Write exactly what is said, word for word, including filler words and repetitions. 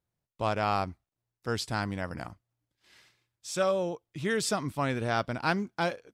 But uh, first time, you never know. So here's something funny that happened. I'm I,